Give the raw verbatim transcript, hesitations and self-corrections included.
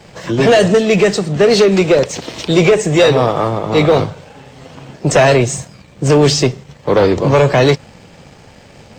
حنا عندنا اللي قاتو في الدارجه اللي قات اللي قات ديالو ايكون. انت عريس تزوجتي قريب، مبروك عليك.